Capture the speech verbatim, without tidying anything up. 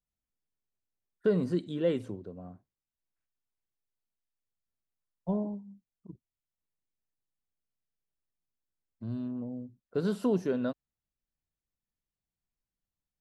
所以你是一类组的吗？哦，嗯，可是数学能，